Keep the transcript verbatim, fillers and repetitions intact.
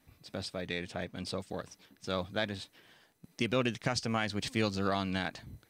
specify data type, and so forth. So that is the ability to customize which fields are on that